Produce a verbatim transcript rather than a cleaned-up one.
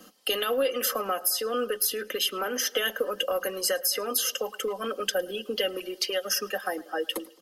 Genaue Informationen bezüglich Mannstärke und Organisationsstrukturen unterliegen der militärischen Geheimhaltung.